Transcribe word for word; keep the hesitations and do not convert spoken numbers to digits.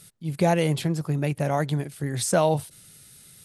you've got to intrinsically make that argument for yourself.